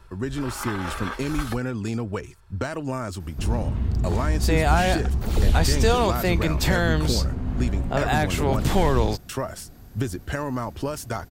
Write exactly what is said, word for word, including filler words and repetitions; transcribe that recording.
Original series from Emmy winner Lena Waithe. Battle lines will be drawn. Alliances See, I, will shift. I still don't think in terms corner, of actual portals. Trust. Visit Paramount Plus dot com.